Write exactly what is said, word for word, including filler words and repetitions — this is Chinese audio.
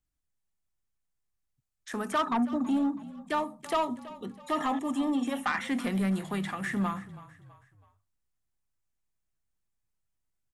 什么焦糖布丁、焦焦焦糖布丁那些法式甜点，你会尝试吗？